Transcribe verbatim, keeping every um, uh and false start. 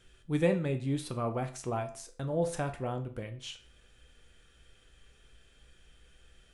We then made use of our wax lights and all sat round a bench.